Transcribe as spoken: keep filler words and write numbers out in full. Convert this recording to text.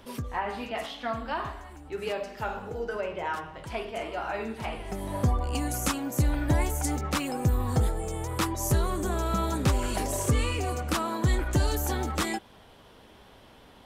As you get stronger, you'll be able to come all the way down, but take it at your own pace. You seem too nice to be alone, so lonely. I see you going through something.